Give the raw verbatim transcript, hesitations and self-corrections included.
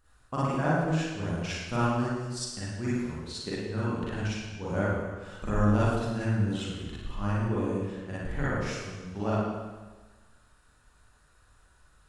On the average ranch, families and weaklings get no attention whatever, but are left in their misery to pine away and perish from neglect.